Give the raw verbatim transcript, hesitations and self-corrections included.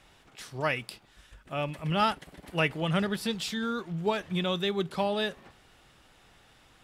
trike. Um, I'm not like one hundred percent sure what, you know, they would call it.